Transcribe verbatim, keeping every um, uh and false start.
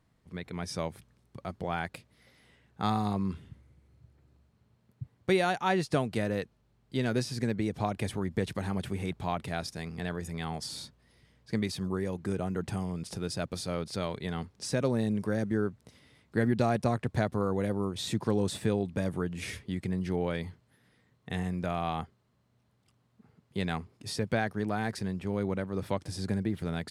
making myself a black. Um, but yeah, I, I just don't get it. You know, this is going to be a podcast where we bitch about how much we hate podcasting and everything else. There's going to be some real good undertones to this episode. So, you know, settle in, grab your grab your Diet Doctor Pepper or whatever sucralose-filled beverage you can enjoy. And, uh, you know, sit back, relax, and enjoy whatever the fuck this is going to be for the next